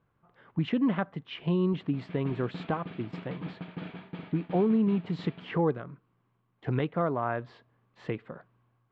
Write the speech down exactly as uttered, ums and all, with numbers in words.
We shouldn't have to change these things or stop these things. We only need to secure them to make our lives safer.